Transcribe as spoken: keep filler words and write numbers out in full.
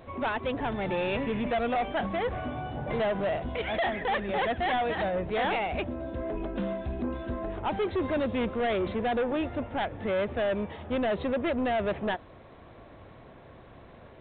But I think I'm ready. Have you done a lot of practice? A little bit. Okay, brilliant. Let's see how it goes, yeah? Okay. I think she's going to do great. She's had a week to practice and, you know, she's a bit nervous now.